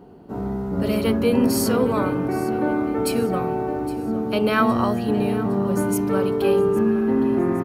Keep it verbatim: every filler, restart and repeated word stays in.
But it had been so long, too long, and now all he knew was this bloody game.